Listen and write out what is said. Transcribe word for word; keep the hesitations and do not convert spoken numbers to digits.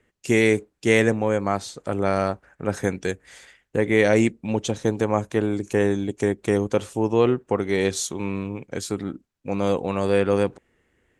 qué, qué le mueve más a la, a la gente, ya que hay mucha gente más que, el, que, el- que, que le gusta el fútbol porque es, un, es el- uno, uno de los deportes